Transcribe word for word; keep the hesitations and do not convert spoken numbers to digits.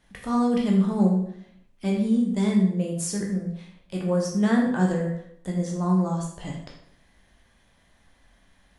followed him home, and he then made certain it was none other than his long-lost pet.